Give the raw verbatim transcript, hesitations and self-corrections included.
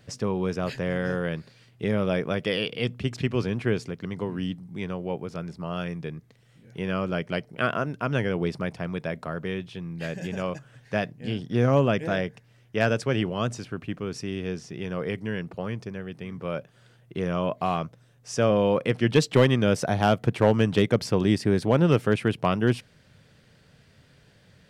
still was out there, and you know, like like it, it piques people's interest. Like, let me go read, you know, what was on his mind, and yeah. you know, like like I, I'm I'm not gonna waste my time with that garbage and that you know that yeah. you, you know like yeah. like yeah, that's what he wants, is for people to see his you know ignorant point and everything. But you know, um, so if you're just joining us, I have Patrolman Jacob Solis, who is one of the first responders.